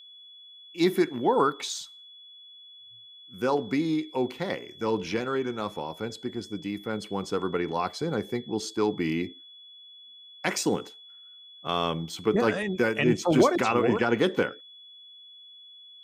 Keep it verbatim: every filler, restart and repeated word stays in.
if it works, they'll be okay. They'll generate enough offense because the defense, once everybody locks in, I think will still be excellent. Um, so, but yeah, like and, that, and it's just got to, you got to get there.